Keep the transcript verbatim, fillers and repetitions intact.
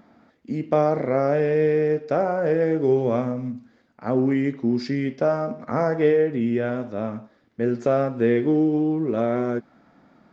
Iparra eta egoan, hau ikusita ageria da, beltza degulak.